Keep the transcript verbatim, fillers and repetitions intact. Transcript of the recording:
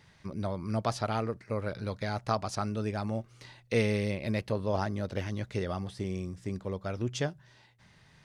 No, no pasará lo, lo, lo que ha estado pasando, digamos, eh, en estos dos años, tres años que llevamos sin, sin colocar ducha.